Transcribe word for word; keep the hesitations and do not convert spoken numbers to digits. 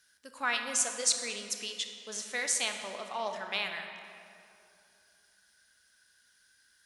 The quietness of this greeting speech was a fair sample of all her manner.